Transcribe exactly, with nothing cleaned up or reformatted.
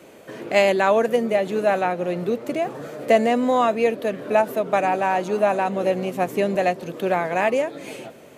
Eh, la orden de ayuda a la agroindustria. Tenemos abierto el plazo para la ayuda a la modernización de la estructura agraria.